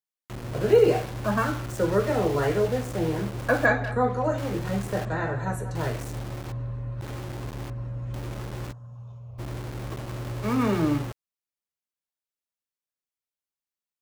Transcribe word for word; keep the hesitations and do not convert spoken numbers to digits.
of the video. Uh-huh. So we're going to ladle this in. Okay. Girl, go ahead and taste that batter. How's it taste? Mmm.